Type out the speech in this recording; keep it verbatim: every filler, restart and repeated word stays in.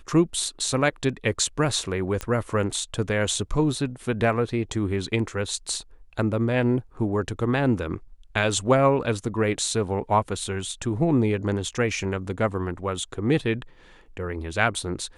troops selected expressly with reference to their supposed fidelity to his interests and the men who were to command them, as well as the great civil officers to whom the administration of the government was committed during his absence,